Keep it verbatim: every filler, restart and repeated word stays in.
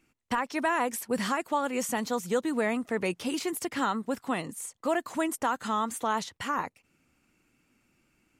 Pack your bags with high-quality essentials you'll be wearing for vacations to come with Quince. Go to quince dot com slash pack